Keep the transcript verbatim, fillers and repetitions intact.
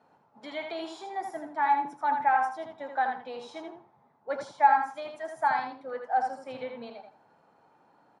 Denotation is sometimes contrasted to connotation, which translates a sign to its associated meaning.